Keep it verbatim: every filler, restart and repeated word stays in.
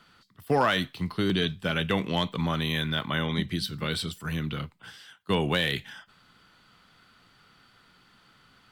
before I concluded that I don't want the money and that my only piece of advice is for him to go away,